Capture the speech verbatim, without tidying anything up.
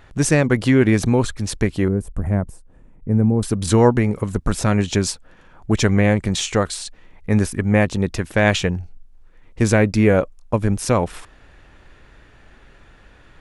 This ambiguity is most conspicuous, perhaps, in the most absorbing of the personages which a man constructs in this imaginative fashion, his idea of himself.